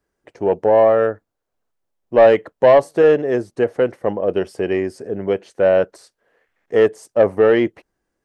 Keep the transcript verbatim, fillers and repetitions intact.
to a bar. Like, Boston is different from other cities in which that it's a very